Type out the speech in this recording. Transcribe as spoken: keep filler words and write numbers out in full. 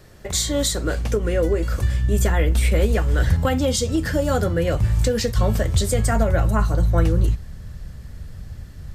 吃什么都没有胃口，一家人全阳了，关键是一颗药都没有。这个是糖粉，直接加到软化好的黄油里。